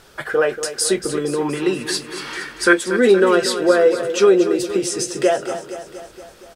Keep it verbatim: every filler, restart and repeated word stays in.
acrylate super glue normally leaves. So it's a really nice way of joining these pieces together